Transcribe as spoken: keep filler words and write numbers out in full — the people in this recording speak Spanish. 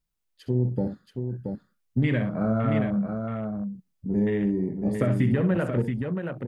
Chuta, chuta. Mira, Ah, mira, ah, de, o sea, si yo de me la, pre- hacer